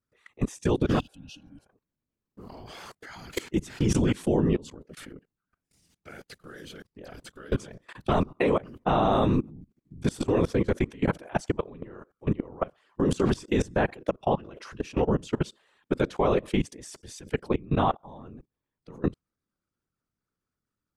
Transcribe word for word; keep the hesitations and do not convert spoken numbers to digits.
and still did not finish anything. Oh, God. It's easily four meals worth of food. That's crazy. Yeah, that's crazy. Um, anyway, um, this is one of the things I think that you have to ask about when you're when you arrive. Room service is back at the Poly, like traditional room service, but the Twilight Feast is specifically not on the room.